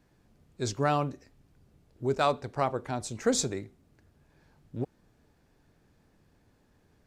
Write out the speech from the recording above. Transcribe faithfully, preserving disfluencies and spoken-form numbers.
is ground without the proper concentricity,